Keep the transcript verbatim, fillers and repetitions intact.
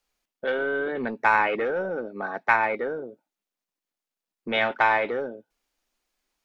เอ้ยมันตายเด้อหมาตายเด้อแมวตายเด้อ